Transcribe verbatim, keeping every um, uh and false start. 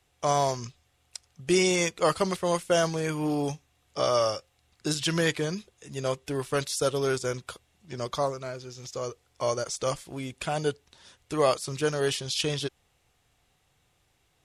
um, being or coming from a family who uh, is Jamaican, you know, through French settlers and, you know, colonizers and stuff, all that stuff, we kind of throughout some generations changed it.